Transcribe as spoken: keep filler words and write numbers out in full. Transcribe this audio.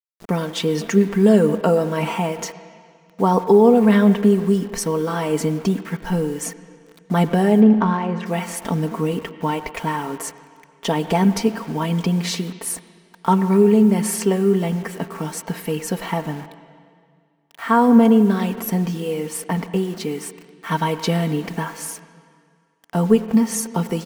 Branches droop low o'er my head, while all around me weeps or lies in deep repose. My burning eyes rest on the great white clouds, gigantic winding sheets, unrolling their slow length across the face of heaven. How many nights and years and ages have I journeyed thus, a witness of the